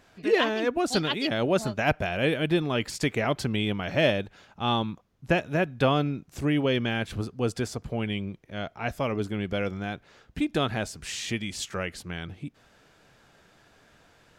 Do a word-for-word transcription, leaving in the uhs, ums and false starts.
Yeah, think, it wasn't. Like, yeah, it wasn't that bad. I, I didn't like stick out to me in my head. Um, that that Dunne three way match was was disappointing. Uh, I thought it was going to be better than that. Pete Dunne has some shitty strikes, man. He